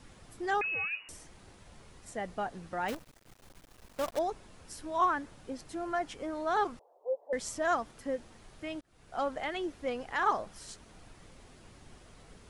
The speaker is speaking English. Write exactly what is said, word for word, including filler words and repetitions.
"No," said Button-Bright. "The old swan is too much in love with herself to think of anything else."